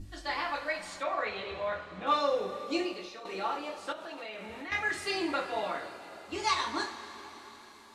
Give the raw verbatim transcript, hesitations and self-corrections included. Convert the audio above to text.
just to have a great story anymore. No, you need to show the audience something they have never seen before. You gotta hunt